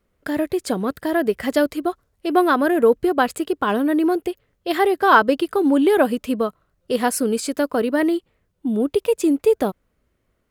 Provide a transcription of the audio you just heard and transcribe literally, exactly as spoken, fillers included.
କାରଟି ଚମତ୍କାର ଦେଖାଯାଉଥିବ, ଏବଂ ଆମର ରୌପ୍ୟ ବାର୍ଷିକୀ ପାଳନ ନିମନ୍ତେ ଏହାର ଏକ ଆବେଗିକ ମୂଲ୍ୟ ରହିଥିବ, ଏହା ସୁନିଶ୍ଚିତ କରିବା ନେଇ ମୁଁ ଟିକେ ଚିନ୍ତିତ।